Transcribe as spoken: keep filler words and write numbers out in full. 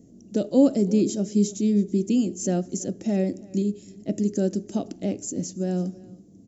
The old adage of history repeating itself is apparently applicable to pop acts as well.